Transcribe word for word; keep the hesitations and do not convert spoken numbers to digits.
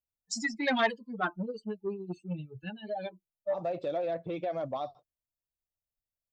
इस चीज के लिए हमारी तो कोई बात नहीं, उसमें कोई इशू नहीं होता है ना, अगर हाँ भाई चलो यार ठीक है, मैं बात